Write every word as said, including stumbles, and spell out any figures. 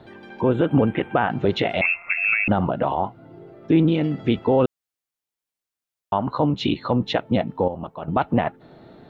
Cô rất muốn kết bạn với trẻ em nằm ở đó. Tuy nhiên vì cô, nhóm không chỉ không chấp nhận cô mà còn bắt nạt